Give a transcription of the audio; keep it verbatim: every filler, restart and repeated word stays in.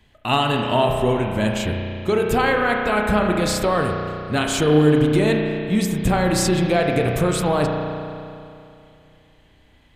on an off-road adventure. Go to Tire Rack dot com to get started. Not sure where to begin? Use the Tire Decision Guide to get a personalized